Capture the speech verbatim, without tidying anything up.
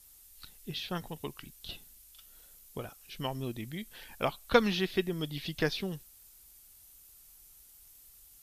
et je fais un contrôle-clic. Voilà, je me remets au début. Alors comme j'ai fait des modifications,